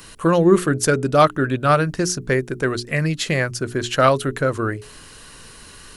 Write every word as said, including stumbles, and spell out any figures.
Colonel Rufford said the doctor did not anticipate that there was any chance of his child's recovery.